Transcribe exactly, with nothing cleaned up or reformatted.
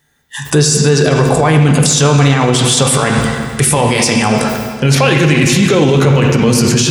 There's there's a requirement of so many hours of suffering before getting help. And it's probably a good thing if you go look up like the most efficient